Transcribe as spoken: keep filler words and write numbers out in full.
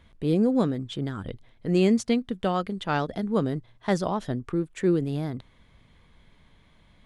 Being a woman, she nodded, and the instinct of dog and child and woman has often proved true in the end.